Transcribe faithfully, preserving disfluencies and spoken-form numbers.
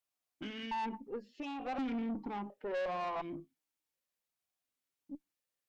Mm, sì, però non troppo,